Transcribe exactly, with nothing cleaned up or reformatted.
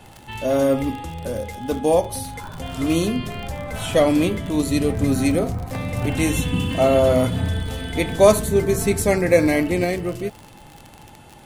um, uh, the box Mi Xiaomi two thousand twenty. It is uh, it costs rupees six hundred ninety-nine rupees.